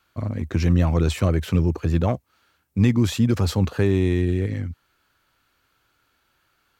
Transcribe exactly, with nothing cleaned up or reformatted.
hein, et que j'ai mis en relation avec ce nouveau président, négocie de façon très,